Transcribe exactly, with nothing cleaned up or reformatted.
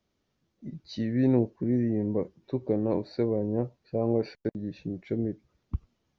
Ikibi ni ukuririmba utukana, usebanya cyangwa se wigisha imico mibi.